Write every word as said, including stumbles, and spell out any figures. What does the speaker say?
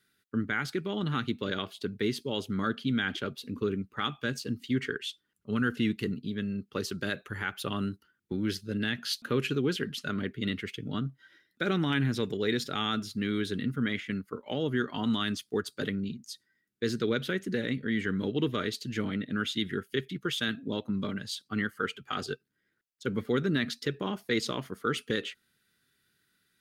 From basketball and hockey playoffs to baseball's marquee matchups, including prop bets and futures. I wonder if you can even place a bet perhaps on who's the next coach of the Wizards. That might be an interesting one. BetOnline has all the latest odds, news, and information for all of your online sports betting needs. Visit the website today or use your mobile device to join and receive your fifty percent welcome bonus on your first deposit. So before the next tip-off, face-off, or first pitch,